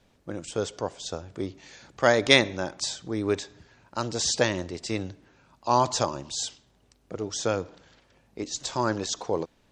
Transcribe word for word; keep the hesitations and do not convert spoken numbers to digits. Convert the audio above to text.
when it was first prophesied. We pray again that we would understand it in our times, but also its timeless quality.